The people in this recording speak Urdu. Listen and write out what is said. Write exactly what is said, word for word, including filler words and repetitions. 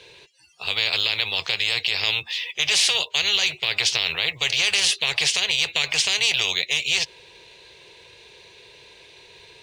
ہمیں اللہ نے موقع دیا کہ ہم it is so in like Pakistan right but yet از پاکستانی, یہ پاکستانی لوگ ہیں, یہ